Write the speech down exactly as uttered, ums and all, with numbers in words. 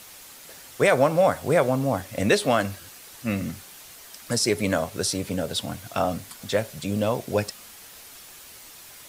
We have one more. We have one more. And this one, hmm. Let's see if you know. Let's see if you know this one. Um, Jeff, do you know what